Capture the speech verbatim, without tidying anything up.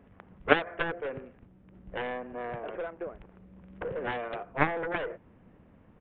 wrapped up and, and uh, that's what I'm doing. Uh, all the way.